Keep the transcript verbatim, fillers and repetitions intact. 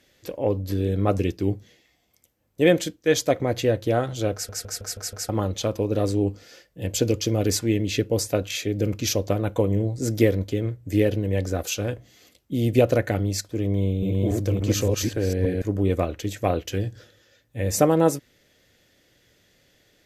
od Madrytu. Nie wiem, czy też tak macie jak ja, że jak Mancha, to od razu przed oczyma rysuje mi się postać Don Quixota na koniu z giernkiem, wiernym jak zawsze, i wiatrakami, z którymi Don Quixote próbuje walczyć, walczy. Sama nazwa